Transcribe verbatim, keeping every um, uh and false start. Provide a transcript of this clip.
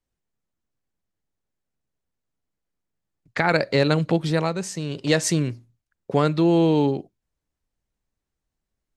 Cara, ela é um pouco gelada assim. E assim, quando